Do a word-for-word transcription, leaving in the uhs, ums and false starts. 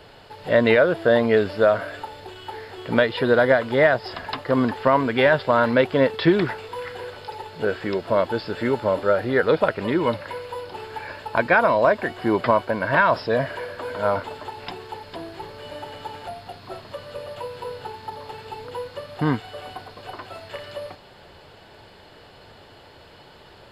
And the other thing is uh, to make sure that I got gas coming from the gas line, making it to the fuel pump. This is the fuel pump right here. It looks like a new one. I got an electric fuel pump in the house there. Uh, hmm.